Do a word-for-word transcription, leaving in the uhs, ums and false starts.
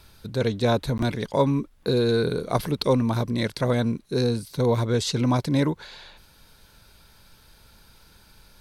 ደረጃ ተመሪቆም አፍልጦን ማህብኒ ኤርትራውያን ተዋህበ ሽልማት ነይሩ